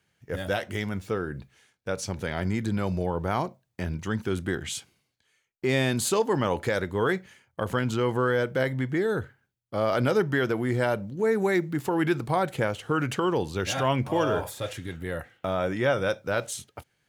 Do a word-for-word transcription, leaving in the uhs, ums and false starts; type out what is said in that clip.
If yeah. that came in third, that's something I need to know more about and drink those beers. In silver medal category, our friends over at Bagby Beer, uh, another beer that we had way, way before we did the podcast, Herd of Turtles, their yeah. strong porter. Oh, such a good beer. Uh, yeah, that that's